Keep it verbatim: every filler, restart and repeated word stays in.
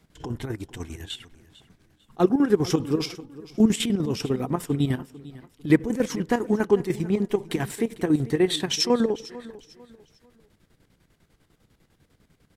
contradictorias. A algunos de vosotros, un sínodo sobre la Amazonía le puede resultar un acontecimiento que afecta o interesa solo